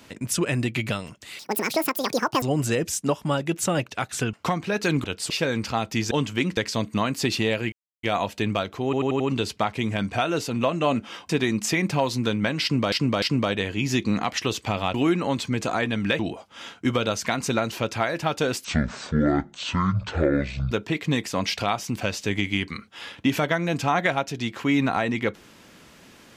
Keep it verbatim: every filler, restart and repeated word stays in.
zu Ende gegangen. Und zum Abschluss hat sich auch die Hauptperson selbst nochmal gezeigt, Axel. Komplett in Grützeln trat diese und winkt sechsundneunzigjährige auf den Balkon des Buckingham Palace in London unter den zehntausenden Menschen bei, bei der riesigen Abschlussparade grün und mit einem Lächeln über das ganze Land verteilt hatte es zuvor zehntausende Picknicks und Straßenfeste gegeben. Die vergangenen Tage hatte die Queen einige